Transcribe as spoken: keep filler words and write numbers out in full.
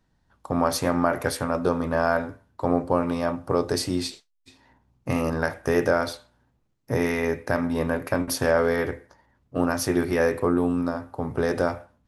cómo hacían marcación abdominal, cómo ponían prótesis en las tetas. Eh, también alcancé a ver una cirugía de columna completa.